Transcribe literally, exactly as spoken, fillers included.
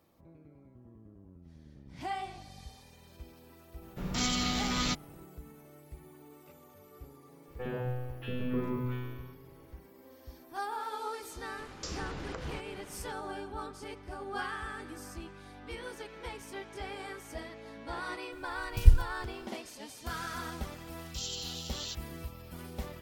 Oh, it's not complicated, so it won't take a while. You see, music makes her dance, and money, money, money makes her smile.